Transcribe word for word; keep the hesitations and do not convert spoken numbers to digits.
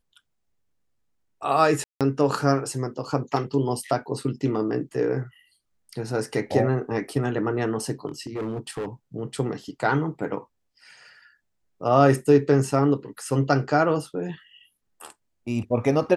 Ay, se me antoja, se me antojan tanto unos tacos últimamente. ¿Eh? Ya sabes que aquí en, aquí en Alemania no se consigue mucho, mucho mexicano, pero ay, estoy pensando porque son tan caros, güey. ¿Y por qué no te